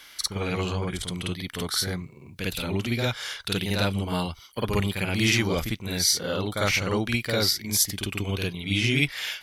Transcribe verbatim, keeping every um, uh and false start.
skvelé rozhovory v tomto Deep Talkse Petra Ludviga, ktorý nedávno mal odborníka na výživu a fitness Lukáša Roubíka z Inštitútu modernej výživy.